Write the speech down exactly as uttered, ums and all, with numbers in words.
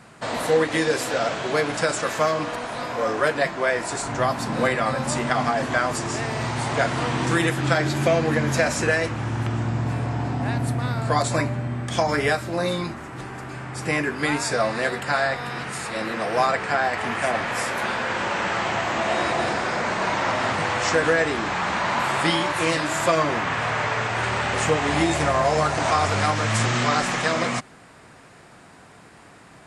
Before we do this, uh, the way we test our foam, or the redneck way, is just to drop some weight on it and see how high it bounces. So we've got three different types of foam we're going to test today. Crosslink polyethylene, standard mini cell in every kayak and in a lot of kayaking helmets. Shred Ready V N foam. That's what we use in our, all our composite helmets and plastic helmets.